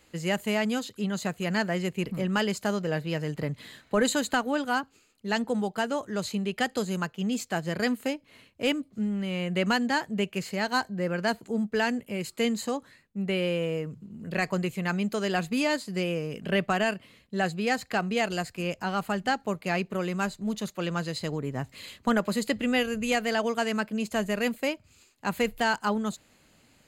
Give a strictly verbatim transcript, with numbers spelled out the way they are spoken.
desde hace años y no se hacía nada, es decir, el mal estado de las vías del tren. Por eso esta huelga la han convocado los sindicatos de maquinistas de Renfe en eh, demanda de que se haga de verdad un plan extenso de reacondicionamiento de las vías, de reparar las vías, cambiar las que haga falta porque hay problemas, muchos problemas de seguridad. Bueno, pues este primer día de la huelga de maquinistas de Renfe afecta a unos